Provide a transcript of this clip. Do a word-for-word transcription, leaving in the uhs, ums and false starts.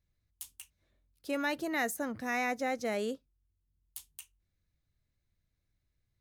Ke ma kina son kaya jajaye?